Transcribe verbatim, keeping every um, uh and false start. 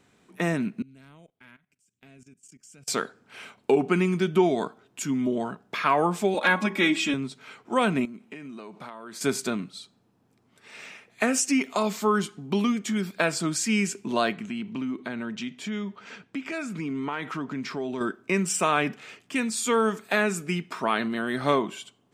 N now acts as its successor, opening the door to more powerful applications running in low-power systems. S T offers Bluetooth S O Cs like the Blue Energy two because the microcontroller inside can serve as the primary host.